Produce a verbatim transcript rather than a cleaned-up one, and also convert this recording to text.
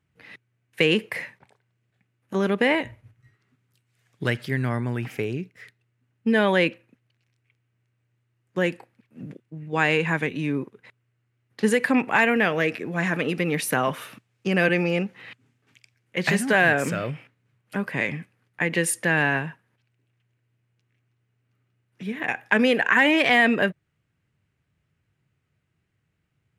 fake a little bit. Like you're normally fake? No, like, like, why haven't you, does it come, I don't know, like, why haven't you been yourself? You know what I mean? It's just, I don't um, think so. Okay. I just, uh, yeah. I mean, I am a